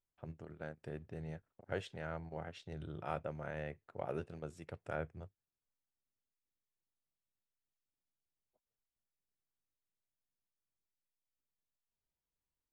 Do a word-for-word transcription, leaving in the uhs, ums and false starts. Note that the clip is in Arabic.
الحمد لله. انت ايه الدنيا؟ وحشني يا عم، وحشني القعدة معاك وقعدة المزيكا بتاعتنا.